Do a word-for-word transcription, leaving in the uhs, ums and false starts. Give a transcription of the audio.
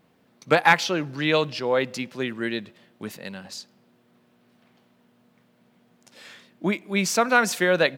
but actually real joy deeply rooted within us. We we sometimes fear that